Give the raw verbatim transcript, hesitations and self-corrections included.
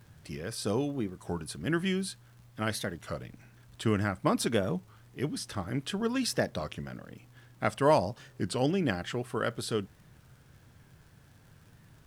Yeah, so we recorded some interviews, and I started cutting. Two and a half months ago, it was time to release that documentary. After all, it's only natural for episode